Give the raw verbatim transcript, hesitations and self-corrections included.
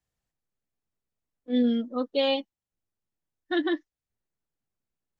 Ừ, ok.